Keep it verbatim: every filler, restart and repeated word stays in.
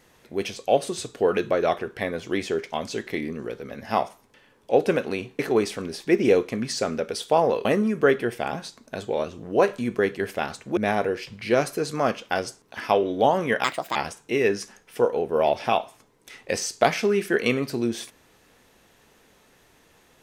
which is also supported by Doctor Penna's research on circadian rhythm and health. Ultimately, takeaways from this video can be summed up as follows. When you break your fast, as well as what you break your fast with, matters just as much as how long your actual fast is for overall health, especially if you're aiming to lose